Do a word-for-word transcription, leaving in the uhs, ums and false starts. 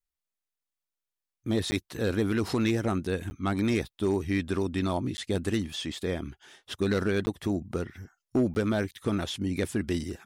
Med sitt revolutionerande magneto-hydrodynamiska drivsystem skulle Röd oktober obemärkt kunna smyga förbi